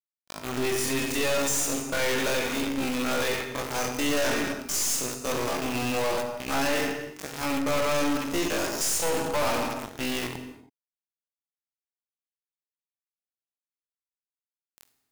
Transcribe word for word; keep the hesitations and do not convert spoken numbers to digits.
Kondisi dia sekali lagi menarik perhatian setelah memuat naik kehantaran tidak sopan di